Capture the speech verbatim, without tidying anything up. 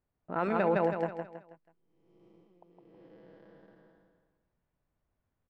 A mí me gusta.